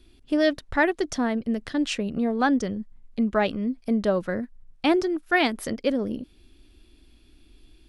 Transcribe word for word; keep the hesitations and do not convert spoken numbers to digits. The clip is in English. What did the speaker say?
He lived part of the time in the country near London, in Brighton, in Dover, and in France and Italy.